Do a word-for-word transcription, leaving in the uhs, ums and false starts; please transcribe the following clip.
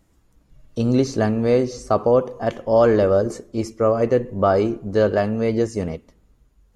English language support at all levels is provided by the Languages Unit.